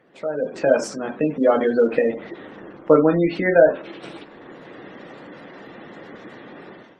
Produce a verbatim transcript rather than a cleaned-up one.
Try to test, and I think the audio is okay. But when you hear that